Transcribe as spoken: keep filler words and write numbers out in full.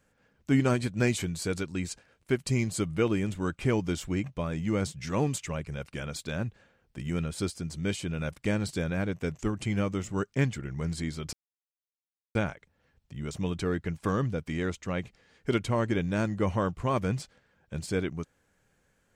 The United Nations says at least fifteen civilians were killed this week by a U S drone strike in Afghanistan. The U N assistance mission in Afghanistan added that thirteen others were injured in Wednesday's attack. The U S military confirmed that the airstrike hit a target in Nangarhar province and said it was